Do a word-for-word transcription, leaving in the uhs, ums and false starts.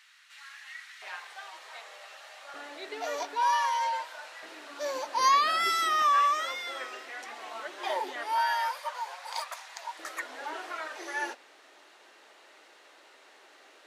You're doing good!